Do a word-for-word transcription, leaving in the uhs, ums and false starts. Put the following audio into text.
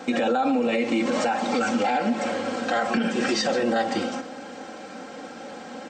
Di dalam mulai dipecah pelan-pelan karena dipisahin tadi.